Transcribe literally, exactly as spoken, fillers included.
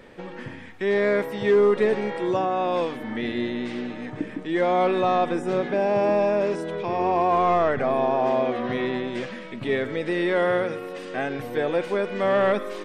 If you didn't love me, your love is the best part of me. Give me the earth and fill it with mirth.